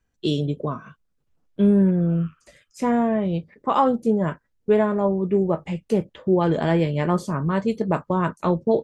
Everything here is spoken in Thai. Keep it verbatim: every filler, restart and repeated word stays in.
เองดีกว่าอืมใช่เพราะเอาจริงๆอ่ะเวลาเราดูแบบแพ็กเกจทัวร์หรืออะไรอย่างเงี้ยเราสามารถที่จะแบบว่าเอาพวก